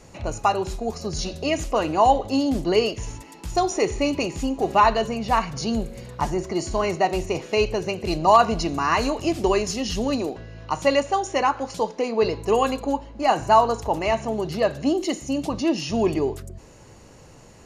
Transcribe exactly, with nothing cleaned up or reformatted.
Para os cursos de espanhol e inglês. São sessenta e cinco vagas em Jardim. As inscrições devem ser feitas entre nove de maio e dois de junho. A seleção será por sorteio eletrônico e as aulas começam no dia vinte e cinco de julho.